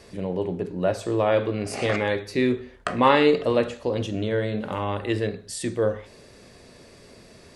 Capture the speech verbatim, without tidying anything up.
even a little bit less reliable than the Scanmatic two. My electrical engineering uh, isn't super